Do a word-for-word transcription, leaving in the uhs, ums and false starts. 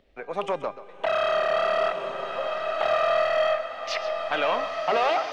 ఒకసారి చూద్దాం. Hello hello